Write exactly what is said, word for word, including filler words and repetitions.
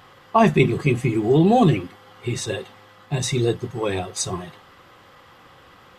"I've been looking for you all morning," he said, as he led the boy outside.